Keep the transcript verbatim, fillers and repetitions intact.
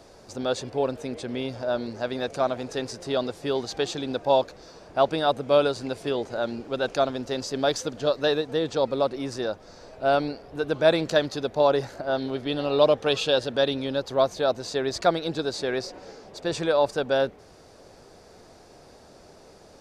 It's the most important thing to me, um, having that kind of intensity on the field, especially in the park, helping out the bowlers in the field um, with that kind of intensity makes the jo they, their job a lot easier. Um, the, the batting came to the party. Um, we've been in a lot of pressure as a batting unit right throughout the series, coming into the series, especially after a bad